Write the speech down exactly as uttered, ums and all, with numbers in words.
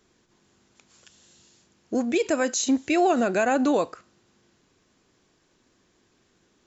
убитого чемпиона городок